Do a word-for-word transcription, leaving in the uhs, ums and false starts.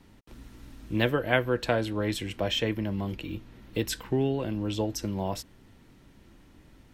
Never advertise razors by shaving a monkey. It's cruel and results in loss.